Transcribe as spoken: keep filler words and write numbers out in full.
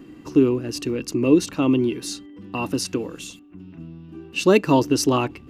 clue as to its most common use: office doors. Schlage calls this lock